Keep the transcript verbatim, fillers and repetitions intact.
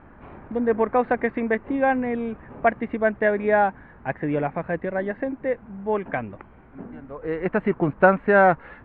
donde por causas que se investigan el participante habría accedido a la faja de tierra adyacente volcando. Entiendo. Esta circunstancia